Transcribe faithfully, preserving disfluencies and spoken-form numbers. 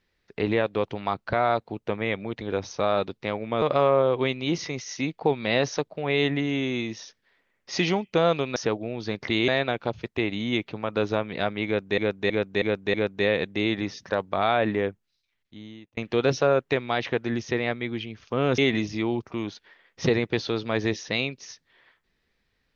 Ele adota um macaco, também é muito engraçado. Tem alguma. Ah, o início em si começa com eles se juntando, né? Se alguns entre eles, né, na cafeteria, que uma das ami amigas dela, dela, dela, dela, de- deles trabalha. E tem toda essa temática deles serem amigos de infância, eles e outros serem pessoas mais recentes.